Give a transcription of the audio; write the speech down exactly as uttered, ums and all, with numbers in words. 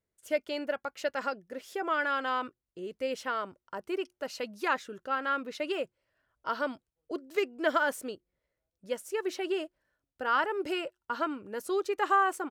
स्वास्थ्यकेन्द्रपक्षतः गृह्यमाणानाम् एतेषाम् अतिरिक्तशय्याशुल्कानां विषये अहम् उद्विग्नः अस्मि, यस्य विषये प्रारम्भे अहं न सूचितः आसम्।